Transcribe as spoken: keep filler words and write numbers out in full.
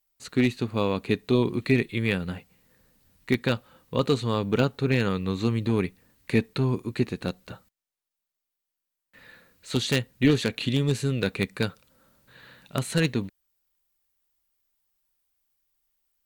クリストファーは決闘を受ける意味はない。結果、ワトソンはブラッドレーナーの望み通り、決闘を受けて立った。そして、両者切り結んだ結果、あっさりと